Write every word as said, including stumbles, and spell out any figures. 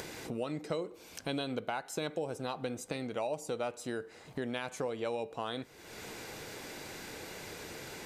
one coat, and then the back sample has not been stained at all, so that's your, your natural yellow pine.